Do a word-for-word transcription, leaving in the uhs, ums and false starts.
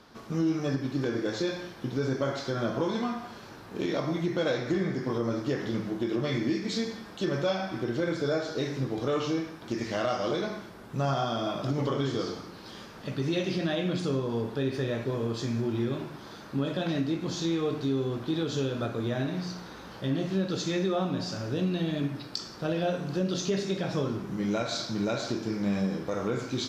Νομίζω είναι μια τυπική διαδικασία και ότι δεν θα υπάρξει κανένα πρόβλημα. Ε, από εκεί και πέρα εγκρίνεται η προγραμματική από την υποκεντρωμένη διοίκηση και μετά η Περιφέρεια Στερεάς έχει την υποχρέωση και τη χαρά, θα λέγα, να δημοπρατήσει εδώ. Επειδή έτυχε να είμαι στο Περιφερειακό Συμβούλιο, μου έκανε εντύπωση ότι ο κύριος Μπακογιάννης ενέκρινε το σχέδιο άμεσα. Δεν, θα λέγα, δεν το σκέφτηκε καθόλου. Μιλάς, μιλάς και την ε, παραβρέθηκες